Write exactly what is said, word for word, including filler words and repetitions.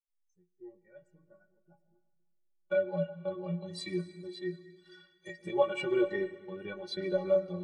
Se tienen que ver siempre a largo plazo, ¿no? Tal cual, tal cual, coincido, coincido. Este, bueno, yo creo que podríamos seguir hablando